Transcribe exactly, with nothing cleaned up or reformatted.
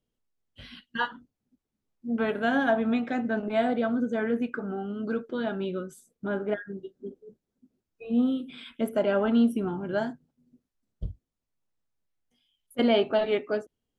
Ah, ¿verdad? A mí me encanta. Un día deberíamos hacerlo así como un grupo de amigos más grande. Sí, estaría buenísimo, ¿verdad? Se leí cualquier cosa.